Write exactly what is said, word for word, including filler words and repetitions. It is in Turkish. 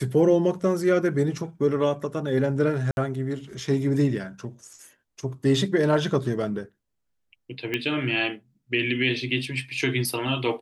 spor olmaktan ziyade beni çok böyle rahatlatan, eğlendiren herhangi bir şey gibi değil yani. Çok çok değişik bir enerji katıyor bende. E, tabii canım, yani belli bir yaşı geçmiş birçok insanlar